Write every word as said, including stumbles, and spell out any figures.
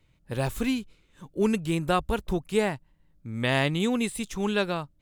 Referee, उन गेंदा पर थुक्केआ ऐ। में निं हून इस्सी छूह्‌न लगा।